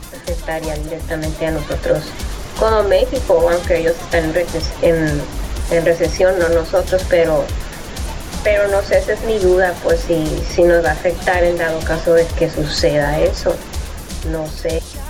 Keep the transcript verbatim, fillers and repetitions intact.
afectaría directamente a nosotros como México, aunque ellos están en, en, en recesión, no nosotros, pero pero no sé, esa es mi duda, pues si, si nos va a afectar en dado caso de que suceda eso, no sé.